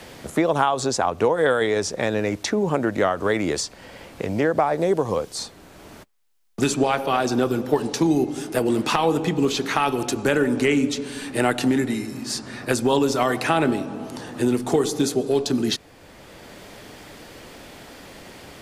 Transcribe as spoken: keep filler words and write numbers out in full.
field houses, outdoor areas, and in a two hundred yard radius in nearby neighborhoods. This Wi-Fi is another important tool that will empower the people of Chicago to better engage in our communities as well as our economy. And then, of course, this will ultimately